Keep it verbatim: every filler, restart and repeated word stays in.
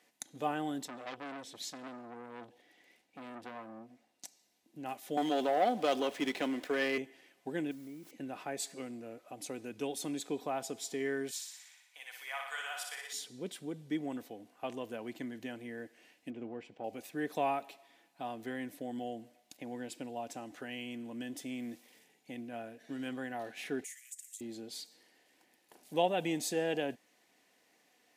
violence and ugliness of sin in the world. And um, not formal at all, but I'd love for you to come and pray. We're going to meet in the high school, in the I'm sorry, the adult Sunday school class upstairs. And if we outgrow that space, which would be wonderful, I'd love that. We can move down here into the worship hall. But three o'clock, um, very informal, and we're going to spend a lot of time praying, lamenting, and uh, remembering our sure trust in Jesus. With all that being said, uh,